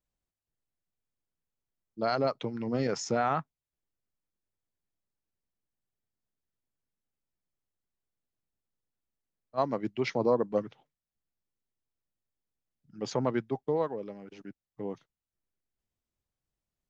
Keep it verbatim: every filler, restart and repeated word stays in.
لا لا، تمنمية الساعة. اه، ما بيدوش مضارب برضه. بس هما بيدوك كور ولا ما مش بيدوك كور؟